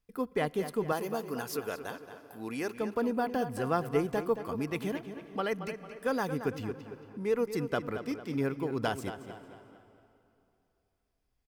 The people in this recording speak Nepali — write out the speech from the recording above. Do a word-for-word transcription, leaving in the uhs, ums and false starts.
को प्याकेजको बारेमा गुनासो गर्दा कुरियर कम्पनीबाट जवाफदेहिताको कमी देखेर मलाई दिक्क लागेको थियो। मेरो चिन्ताप्रति तिनीहरूको उदासीन